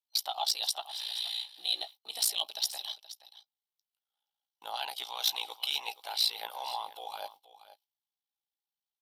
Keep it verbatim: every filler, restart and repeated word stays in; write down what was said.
tästä asiasta, niin mitä silloin pitäisi tehdä? No ainakin voisi niinku kiinnittää siihen omaan puheen.